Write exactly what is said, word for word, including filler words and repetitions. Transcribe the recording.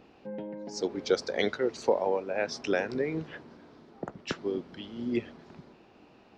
So we just anchored for our last landing, which will be